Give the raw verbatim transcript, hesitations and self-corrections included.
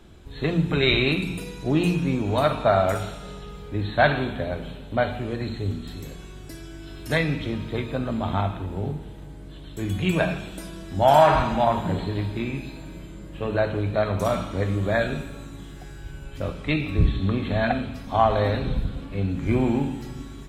Simply, we the workers, the servitors, must be very sincere. Then Chaitanya Mahaprabhu will give us more and more facilities so that we can work very well. So keep this mission always in view